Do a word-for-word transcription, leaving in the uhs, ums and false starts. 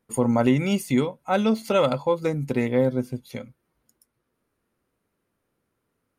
Formal inicio a los trabajos de entrega y recepción.